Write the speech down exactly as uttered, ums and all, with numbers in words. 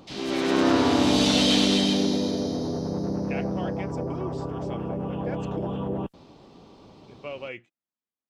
That car gets a boost or something. Like, that's cool. But like,